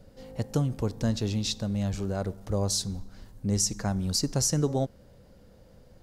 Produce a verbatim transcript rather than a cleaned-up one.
É tão importante a gente também ajudar o próximo nesse caminho. Se está sendo bom